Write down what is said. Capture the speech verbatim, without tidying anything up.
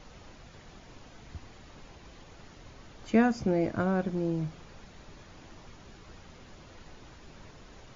частные армии.